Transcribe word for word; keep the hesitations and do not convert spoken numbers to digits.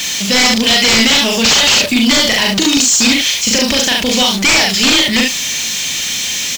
Vers où l'A D M R recherche une aide à domicile. C'est un poste à pourvoir dès avril. Le